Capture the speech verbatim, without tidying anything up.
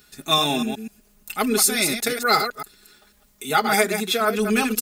Um, I'm just saying, Tay Roc, y'all might have to get y'all new member